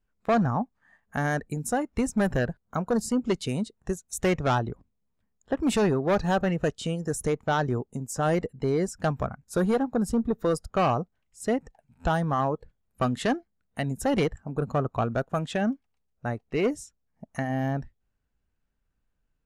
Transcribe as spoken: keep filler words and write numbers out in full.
for now. And inside this method, I'm going to simply change this state value. Let me show you what happens if I change the state value inside this component. So here I'm going to simply first call set timeout function, and inside it I'm going to call a callback function like this, and